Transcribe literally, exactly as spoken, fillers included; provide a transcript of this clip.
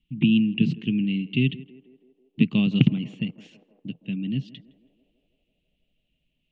been discriminated because of my sex, the feminist.